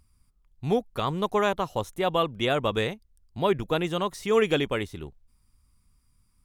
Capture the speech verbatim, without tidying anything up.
মোক কাম নকৰা এটা সস্তীয়া বাল্ব দিয়াৰ বাবে মই দোকানীজনক চিঞৰি গালি পাৰিছিলোঁ।